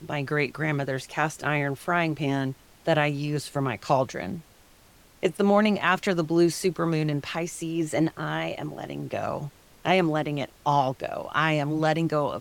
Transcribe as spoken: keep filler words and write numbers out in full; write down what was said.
my great-grandmother's cast iron frying pan that I use for my cauldron. It's the morning after the blue supermoon in Pisces, and I am letting go. I am letting it all go. I am letting go of